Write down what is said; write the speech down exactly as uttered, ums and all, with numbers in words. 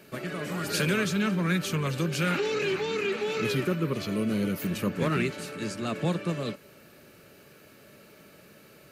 Senyores i senyors, bona nit, són les dotze. La ciutat de Barcelona era fins fa poc. Bona nit, és la porta del...